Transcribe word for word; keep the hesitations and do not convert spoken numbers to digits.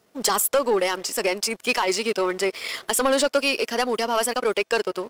जास्त गोड आहे, आमची सगळ्यांची इतकी काळजी घेतो, म्हणजे असं म्हणू शकतो की एखाद्या मोठ्या भावासारखा प्रोटेक्ट करतो तो.